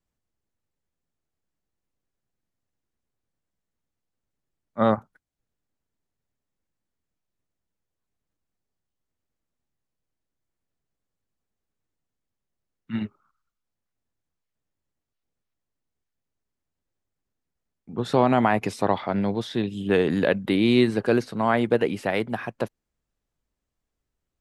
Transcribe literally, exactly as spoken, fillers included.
اه. مم. بص، هو انا معاك الصراحه انه بص ال- ال- قد ايه الذكاء الاصطناعي بدأ يساعدنا حتى